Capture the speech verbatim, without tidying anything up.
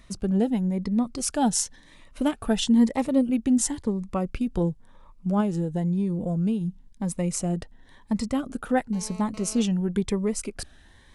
husband living they did not discuss, for that question had evidently been settled by people, wiser than you or me, as they said, and to doubt the correctness of that decision would be to risk ex-